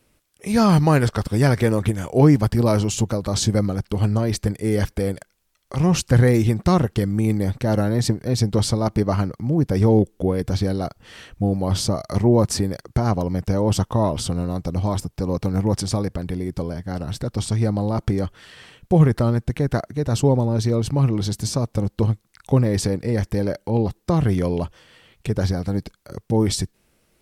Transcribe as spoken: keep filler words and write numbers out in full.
Ja mainoskatkon jälkeen onkin oiva tilaisuus sukeltaa syvemmälle tuohon naisten E F T:n rostereihin tarkemmin. Käydään ensin, ensin tuossa läpi vähän muita joukkueita. Siellä muun muassa Ruotsin päävalmentaja Åsa Karlsson on antanut haastattelua tuonne Ruotsin salibändiliitolle ja käydään sitä tuossa hieman läpi ja pohditaan, että ketä, ketä suomalaisia olisi mahdollisesti saattanut tuohon koneeseen E F T:lle olla tarjolla, ketä sieltä nyt pois